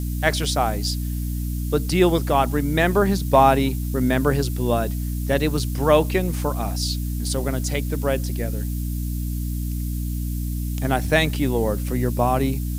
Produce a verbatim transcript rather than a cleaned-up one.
exercise, but deal with God. Remember his body, remember his blood, that it was broken for us. And so we're going to take the bread together. And I thank you, Lord, for your body